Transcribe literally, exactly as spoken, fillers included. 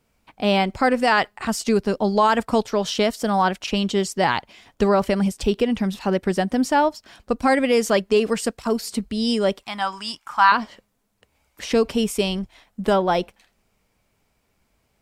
And part of that has to do with a lot of cultural shifts and a lot of changes that the royal family has taken in terms of how they present themselves. But part of it is like they were supposed to be like an elite class showcasing the like